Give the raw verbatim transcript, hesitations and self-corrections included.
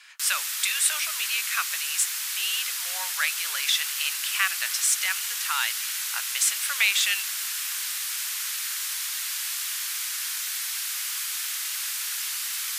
So, do social media companies need more regulation in Canada to stem the tide of misinformation,